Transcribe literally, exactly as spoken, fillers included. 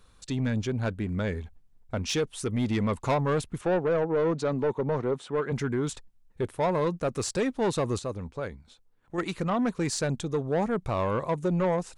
steam engine had been made, and ships the medium of commerce before railroads and locomotives were introduced, it followed that the staples of the Southern Plains were economically sent to the water power of the North